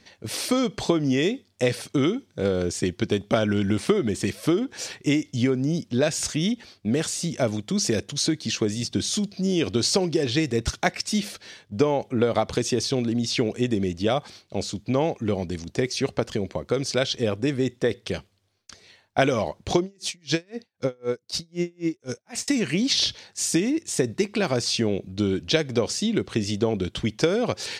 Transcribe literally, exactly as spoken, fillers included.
Feu premier, F E, euh, c'est peut-être pas le, le feu, mais c'est Feu, et Yoni Lasri. Merci à vous tous et à tous ceux qui choisissent de soutenir, de s'engager, d'être actifs dans leur appréciation de l'émission et des médias en soutenant le Rendez-vous Tech sur patreon.com slash rdvtech. Alors, premier sujet euh, qui est euh, assez riche, c'est cette déclaration de Jack Dorsey, le président de Twitter,